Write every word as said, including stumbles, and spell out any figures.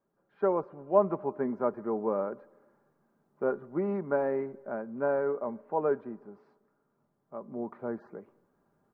Show us wonderful things out of your word, that we may uh, know and follow Jesus uh, more closely.